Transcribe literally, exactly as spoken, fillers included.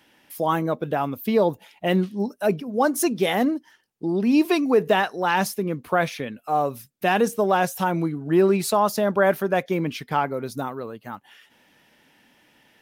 flying up and down the field. And uh, once again, leaving with that lasting impression of that is the last time we really saw Sam Bradford. That game in Chicago does not really count.